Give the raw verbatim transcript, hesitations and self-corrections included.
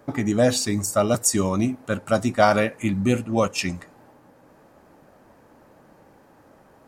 anche diverse installazioni per praticare il birdwatching.